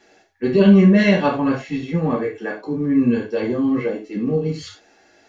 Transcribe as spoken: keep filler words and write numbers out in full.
Le dernier maire avant la fusion avec la commune d'Hayange a été Maurice